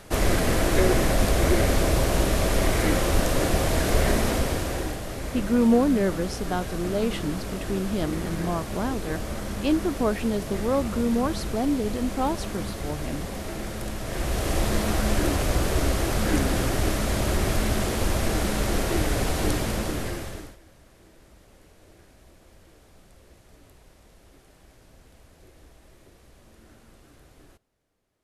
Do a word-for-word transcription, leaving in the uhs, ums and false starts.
He grew more nervous about the relations between him and Mark Wilder in proportion as the world grew more splendid and prosperous for him.